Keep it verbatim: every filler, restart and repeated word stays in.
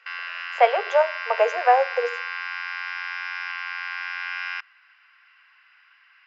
Салют, Джон, магазин Wildberries.